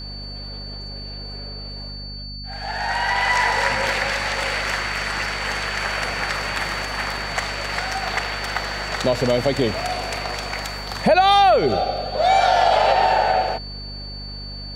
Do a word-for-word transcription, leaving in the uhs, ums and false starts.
Nice, man, thank you. Hello!